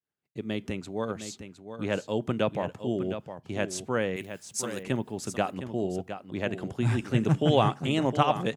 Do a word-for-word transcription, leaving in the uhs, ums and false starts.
It made things worse. Made things worse. We had opened up, our pool. Up our pool. He had sprayed. He had sprayed. Some of the chemicals had gotten in the pool. We had to completely clean the pool out, and on top of it,